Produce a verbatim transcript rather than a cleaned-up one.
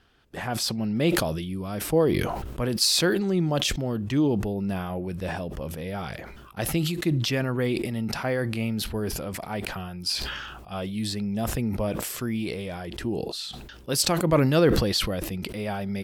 have someone make all the U I for you. But it's certainly much more doable now with the help of A I. I think you could generate an entire game's worth of icons uh, using nothing but free A I tools. Let's talk about another place where I think A I makes